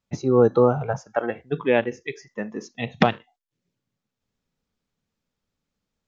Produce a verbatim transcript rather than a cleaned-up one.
masivo de todas las centrales nucleares existentes en España.